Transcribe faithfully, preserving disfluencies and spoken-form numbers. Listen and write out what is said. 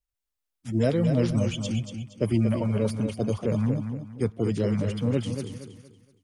W miarę możliwości powinno ono rosnąć spadochronem i odpowiedzialnością rodziców.